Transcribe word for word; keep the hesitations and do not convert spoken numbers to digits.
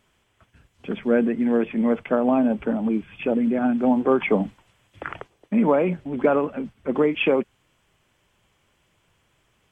Just read that University of North Carolina apparently is shutting down and going virtual. Anyway, we've got a, a great show.